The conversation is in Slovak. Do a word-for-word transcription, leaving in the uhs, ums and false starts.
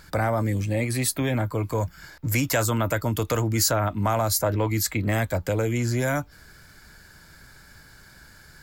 právami už neexistuje, nakoľko víťazom na takomto trhu by sa mala stať logicky nejaká televízia.